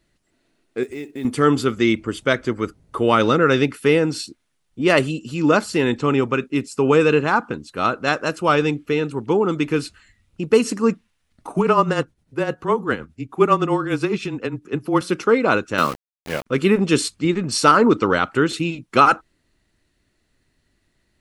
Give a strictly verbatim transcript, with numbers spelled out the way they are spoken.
In terms of the perspective with Kawhi Leonard, I think fans, yeah, he he left San Antonio, but it, it's the way that it happened, Scott. That that's why I think fans were booing him, because he basically quit on that that program. He quit on an organization and, and forced a trade out of town. Yeah, like he didn't just he didn't sign with the Raptors. He got